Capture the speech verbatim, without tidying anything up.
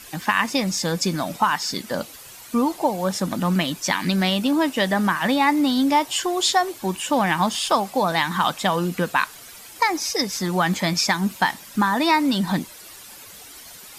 发现蛇颈龙化石的。如果我什么都没讲，你们一定会觉得玛丽安妮应该出身不错，然后受过良好教育，对吧？但事实完全相反，玛丽安妮很